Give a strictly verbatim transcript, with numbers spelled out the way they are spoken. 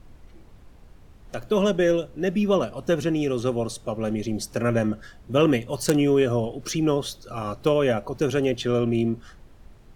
Tak tohle byl nebývale otevřený rozhovor s Pavlem Jiřím Strnadem. Velmi oceňuji jeho upřímnost a to, jak otevřeně čelil mým